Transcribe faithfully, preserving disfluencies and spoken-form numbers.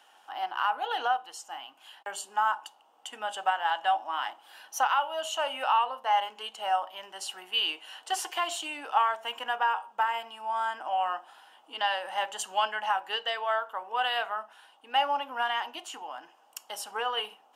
And I really love this thing. There's not too much about it I don't like. So I will show you all of that in detail in this review, just in case you are thinking about buying you one, or you know, have just wondered how good they work or whatever. You may want to run out and get you one. It's really